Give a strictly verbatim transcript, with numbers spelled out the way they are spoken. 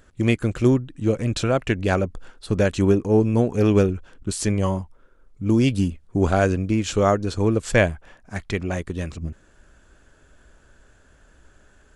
You may conclude your interrupted gallop so that you will owe no ill will to Signor Luigi, who has indeed throughout this whole affair acted like a gentleman.